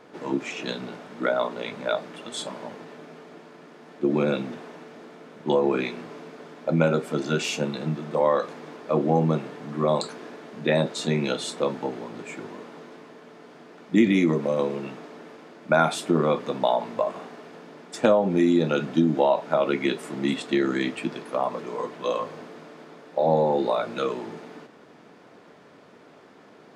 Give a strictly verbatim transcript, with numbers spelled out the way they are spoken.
ocean drowning out to song, the wind blowing. I met a physician in the dark, a woman drunk, dancing a stumble on the shore. Didi Ramon, master of the Mamba, tell me in a doo-wop how to get from East Erie to the Commodore Club. All I know